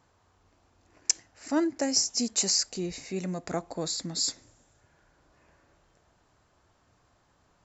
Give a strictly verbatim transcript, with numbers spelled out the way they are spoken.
фантастические фильмы про космос